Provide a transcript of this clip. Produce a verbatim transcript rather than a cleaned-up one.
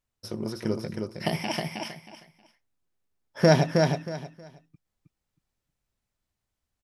Solo sé que lo tengo.